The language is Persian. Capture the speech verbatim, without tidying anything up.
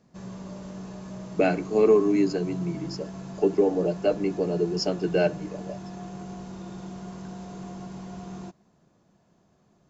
برگ‌ها را روی زمین می‌ریزد. خود را مرتب می‌کند و به سمت در می‌رود.